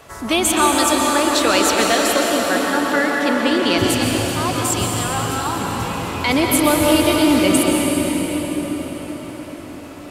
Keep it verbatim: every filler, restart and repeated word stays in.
This home is a great choice for those looking for comfort, convenience, and the privacy of their own home. And it's located in this